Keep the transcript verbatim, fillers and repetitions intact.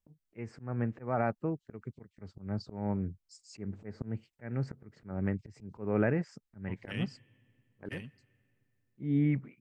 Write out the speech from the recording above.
Es sumamente barato, creo que por persona son cien pesos mexicanos, aproximadamente cinco dólares Ok, americanos, ok. ¿vale? Y